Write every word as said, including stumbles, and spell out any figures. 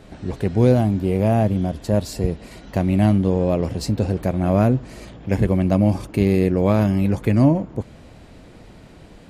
Los que puedan llegar y marcharse caminando a los recintos del carnaval, les recomendamos que lo hagan, y los que no, pues